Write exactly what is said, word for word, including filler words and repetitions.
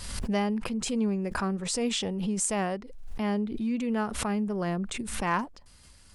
Then, continuing the conversation, he said, "And you do not find the lamb too fat?"